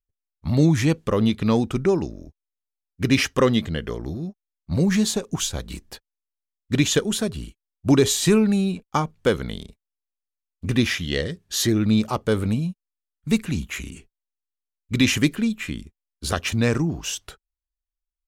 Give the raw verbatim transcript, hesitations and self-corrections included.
Může proniknout dolů. Když pronikne dolů, může se usadit. Když se usadí, bude silný a pevný. Když je silný a pevný, vyklíčí. Když vyklíčí, začne růst.